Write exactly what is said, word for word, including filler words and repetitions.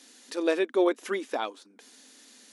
to let it go at three thousand.